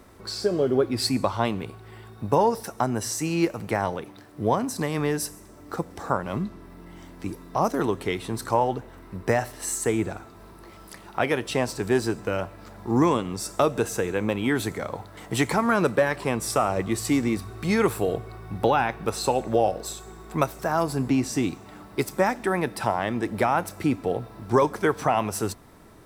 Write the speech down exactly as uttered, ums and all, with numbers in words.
Similar to what you see behind me, both on the Sea of Galilee. One's name is Capernaum, the other location's called Bethsaida. I got a chance to visit the ruins of Bethsaida many years ago. As you come around the backhand side, you see these beautiful black basalt walls from one thousand B C. It's back during a time that God's people broke their promises.